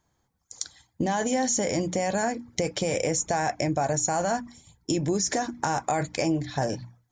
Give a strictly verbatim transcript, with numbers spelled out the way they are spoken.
Nadia se entera de que está embarazada y busca a Arcángel.